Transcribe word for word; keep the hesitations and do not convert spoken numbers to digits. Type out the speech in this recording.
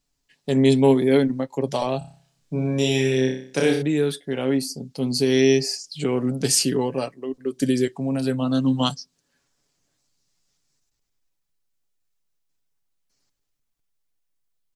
el mismo video y no me acordaba ni de tres videos que hubiera visto. Entonces yo decidí borrarlo, lo utilicé como una semana nomás.